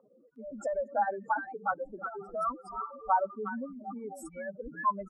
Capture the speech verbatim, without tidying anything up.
que se interessaram em participar dessa discussão, para que os municípios, né, principalmente